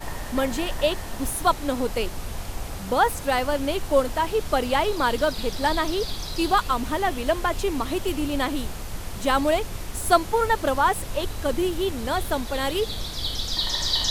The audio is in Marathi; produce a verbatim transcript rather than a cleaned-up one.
म्हणजे एक दुःस्वप्न होते. बस ड्रायव्हरने कोणताही पर्यायी मार्ग घेतला नाही किंवा आम्हाला विलंबाची माहिती दिली नाही, ज्यामुळे संपूर्ण प्रवास एक कधीही न संपणारी